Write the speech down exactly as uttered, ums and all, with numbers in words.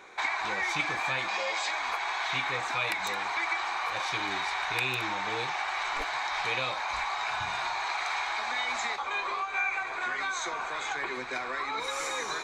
Yo, she can fight, bro. She can fight, bro. That shit was clean, my boy. Straight up. Amazing. You're so frustrated with that, right? You